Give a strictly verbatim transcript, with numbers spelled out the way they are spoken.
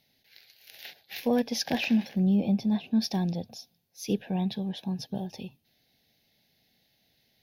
For a discussion of the new international standards, see parental responsibility.